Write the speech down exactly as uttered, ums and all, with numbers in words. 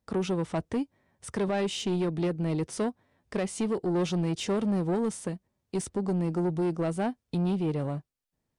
кружево фаты, скрывающее ее бледное лицо, красиво уложенные черные волосы, испуганные голубые глаза, и не верила.